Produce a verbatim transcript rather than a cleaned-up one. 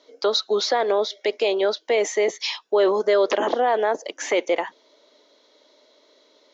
gusanos, pequeños peces, huevos de otras ranas, etcétera.